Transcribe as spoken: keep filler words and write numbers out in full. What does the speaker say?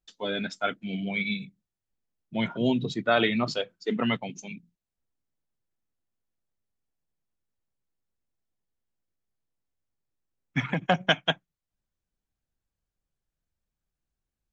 pueden estar como muy, muy juntos y tal, y no sé, siempre me confundo.